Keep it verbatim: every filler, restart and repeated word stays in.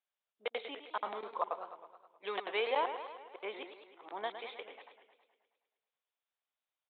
Vés-hi amb un cove, lluna vella, vés-hi amb una cistella.